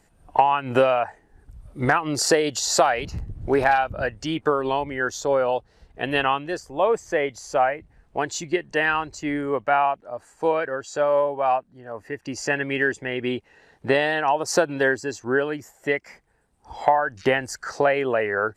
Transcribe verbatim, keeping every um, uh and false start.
On the Mountain Sage site, we have a deeper, loamier soil. And then on this Low Sage site, once you get down to about a foot or so, about, you know, fifty centimeters maybe, then all of a sudden there's this really thick, hard, dense clay layer